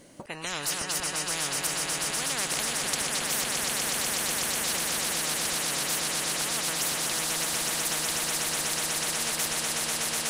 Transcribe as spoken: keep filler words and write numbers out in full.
And now, the winner of any